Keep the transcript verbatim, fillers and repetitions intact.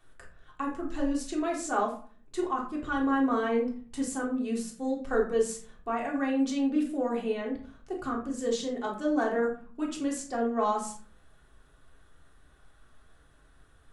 I propose to myself to occupy my mind to some useful purpose by arranging beforehand the composition of the letter which Miss Dunross